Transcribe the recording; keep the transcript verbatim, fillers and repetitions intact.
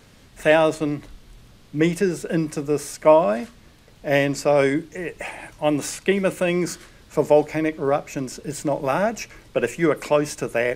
thousand metres into the sky. And so it, on the scheme of things, for volcanic eruptions, it's not large, but if you are close to that,